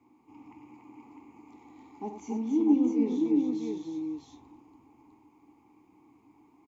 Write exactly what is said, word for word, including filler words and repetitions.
От семьи не убежишь.